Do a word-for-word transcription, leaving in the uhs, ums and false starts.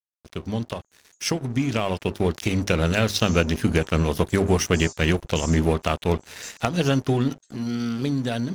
mondta, sok bírálatot volt kénytelen elszenvedni, függetlenül azok jogos vagy éppen jogtalan mi voltától. Hát ezentúl minden